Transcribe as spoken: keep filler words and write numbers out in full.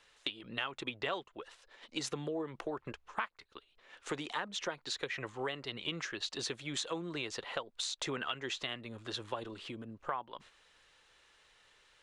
theme now to be dealt with is the more important practically, for the abstract discussion of rent and interest is of use only as it helps to an understanding of this vital human problem.